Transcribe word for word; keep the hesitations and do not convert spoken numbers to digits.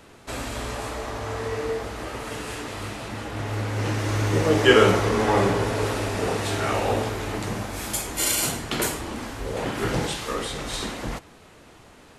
You might get a one more towel while you're doing this process.